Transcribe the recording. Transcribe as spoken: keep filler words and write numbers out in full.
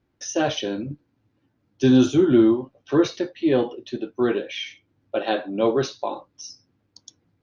Session, Dinizulu first appealed to the British, but had no response.